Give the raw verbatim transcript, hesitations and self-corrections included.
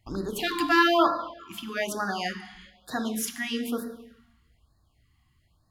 want me to talk about, if you guys want to come and scream for